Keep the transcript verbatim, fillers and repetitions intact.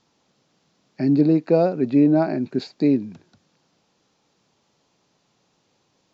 Angelica, Regina and Christene